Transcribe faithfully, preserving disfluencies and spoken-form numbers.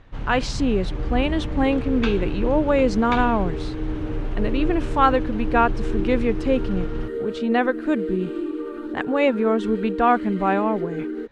I see as plain as plain can be that your way is not ours, and that even if Father could be got to forgive your taking it, which he never could be, that way of yours would be darkened by our way.